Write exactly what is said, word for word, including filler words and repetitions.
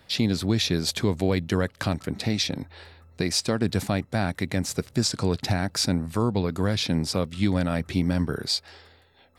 Sheena's wishes to avoid direct confrontation, they started to fight back against the physical attacks and verbal aggressions of U N I P members.